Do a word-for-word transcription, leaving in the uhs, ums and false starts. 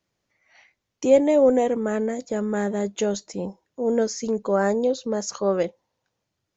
Tiene una hermana llamada Justine, unos cinco años más joven.